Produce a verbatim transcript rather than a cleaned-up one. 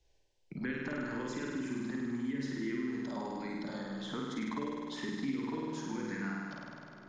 Bertan negoziatu zuten mila seiehun eta hogeita hemezortziko setioko su-etena.